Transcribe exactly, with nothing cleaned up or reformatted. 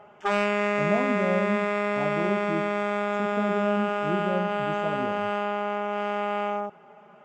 Among them are those with circadian rhythm disorder.